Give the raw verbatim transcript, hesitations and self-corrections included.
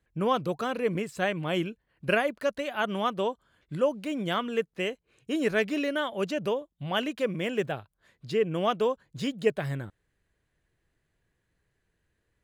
ᱱᱚᱶᱟ ᱫᱳᱠᱟᱱ ᱨᱮ ᱢᱤᱫ ᱥᱟᱭ ᱢᱟᱭᱤᱞ ᱰᱨᱟᱭᱤᱵᱷ ᱠᱟᱛᱮ ᱟᱨ ᱱᱚᱶᱟ ᱫᱚ ᱞᱚᱠᱼᱜᱤᱧ ᱧᱟᱢ ᱞᱮᱫᱛᱮ ᱤᱧ ᱨᱟᱹᱜᱤ ᱞᱮᱱᱟ ᱚᱡᱮ ᱫᱚ ᱢᱟᱹᱞᱤᱠ ᱮ ᱢᱮᱱ ᱞᱮᱫᱟ ᱡᱮ ᱱᱚᱶᱟ ᱫᱚ ᱡᱷᱤᱡ ᱜᱮ ᱛᱟᱦᱮᱱᱟ ᱾